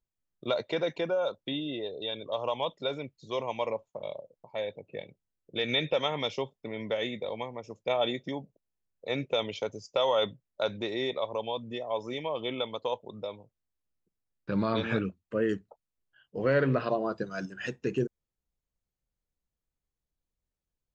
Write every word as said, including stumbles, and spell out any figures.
لا كده كده في، يعني الاهرامات لازم تزورها مره في في حياتك يعني. لان انت مهما شفت من بعيد او مهما شفتها على اليوتيوب، انت مش هتستوعب قد ايه الاهرامات دي عظيمه غير لما تقف قدامها. تمام، لان حلو. طيب، وغير الاهرامات يا معلم، حته كده